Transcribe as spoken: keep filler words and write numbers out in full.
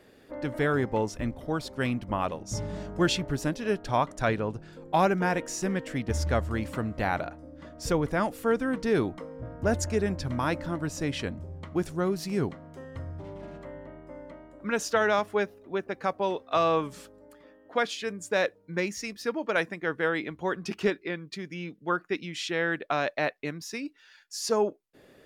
variables and coarse-grained models, where she presented a talk titled Automatic Symmetry Discovery from Data. So without further ado, let's get into my conversation with Rose Yu. I'm going to start off with, with a couple of questions that may seem simple, but I think are very important to get into the work that you shared uh, at I M S I. So